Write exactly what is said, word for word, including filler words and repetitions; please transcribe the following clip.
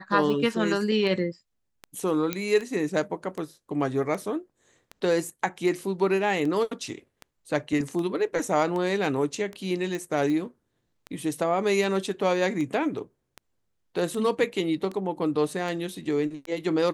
casi que son los Entonces, líderes. son los líderes y en esa época, pues con mayor razón. Entonces, aquí el fútbol era de noche. O sea, aquí el fútbol empezaba a nueve de la noche aquí en el estadio y usted estaba a medianoche todavía gritando. Entonces, uno pequeñito como con doce años y yo venía y yo me